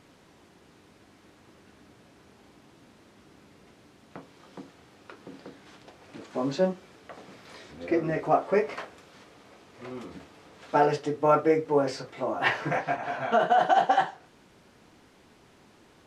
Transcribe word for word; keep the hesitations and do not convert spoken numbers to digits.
Function. It's getting there quite quick. Mm. Ballasted by Big Boy Supply.